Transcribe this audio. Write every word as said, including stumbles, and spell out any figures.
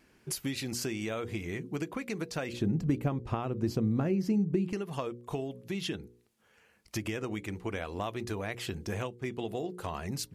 It's Vision C E O here with a quick invitation to become part of this amazing beacon of hope called Vision. Together we can put our love into action to help people of all kinds